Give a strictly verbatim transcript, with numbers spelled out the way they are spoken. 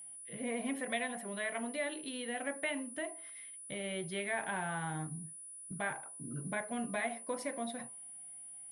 Es enfermera en la Segunda Guerra Mundial y de repente eh, llega a... Va, va, con, va a Escocia con su